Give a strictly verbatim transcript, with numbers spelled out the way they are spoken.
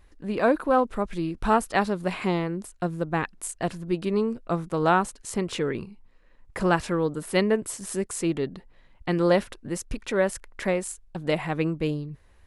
The Oakwell property passed out of the hands of the Batts at the beginning of the last century. Collateral descendants succeeded, and left this picturesque trace of their having been.